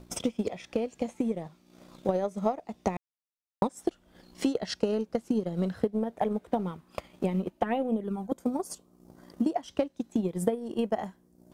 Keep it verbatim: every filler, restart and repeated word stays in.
مصر في أشكال كثيرة، ويظهر التعاون مصر في أشكال كثيرة من خدمة المجتمع. يعني التعاون اللي موجود في مصر ليه أشكال كتير، زي إيه بقى؟